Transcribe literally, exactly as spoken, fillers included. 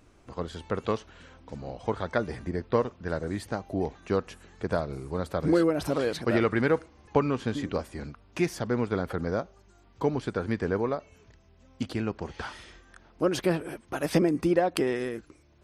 mejores expertos, como Jorge Alcalde, director de la revista Quo. George, ¿qué tal? Buenas tardes. Muy buenas tardes. Oye, tal? Lo primero, ponnos en situación. ¿Qué sabemos de la enfermedad? ¿Cómo se transmite el ébola? ¿Y quién lo porta? Bueno, es que parece mentira que